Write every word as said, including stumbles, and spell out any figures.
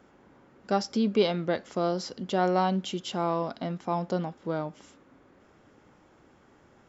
Gusti Bed and Breakfast Jalan Chichau and Fountain of Wealth